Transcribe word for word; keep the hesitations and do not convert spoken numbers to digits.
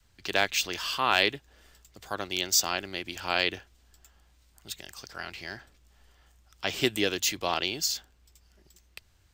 We could actually hide the part on the inside and maybe hide, I'm just going to click around here. I hid the other two bodies.